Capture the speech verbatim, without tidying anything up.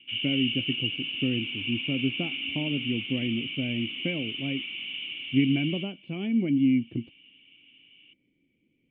very difficult experiences. And so there's that part of your brain that's saying, Phil, like, remember that time when you